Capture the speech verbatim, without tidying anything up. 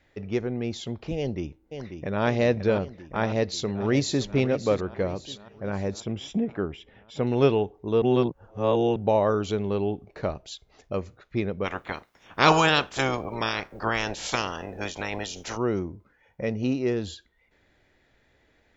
had given me some candy, and I had uh, I had some Reese's peanut butter cups, and I had some Snickers, some little little little, little bars and little cups of peanut butter cup. I went up to my grandson, whose name is Drew, and he is